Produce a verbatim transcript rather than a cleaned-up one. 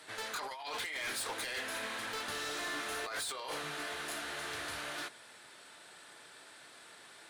Cover all the pans, okay? Like so.